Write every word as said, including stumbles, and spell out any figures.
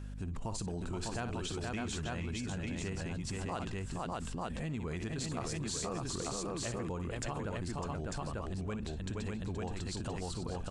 Impossible to establish these names. Flood, flood. Anyway, the discussion was so great. Everybody tied up his tumble, tied up and went to take the water to the water well.